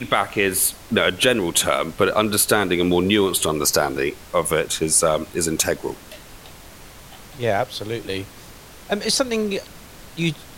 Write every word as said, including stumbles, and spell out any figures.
feedback is you know, a general term, but understanding a more nuanced understanding of it is um, is integral. Yeah, absolutely. Um, it's something you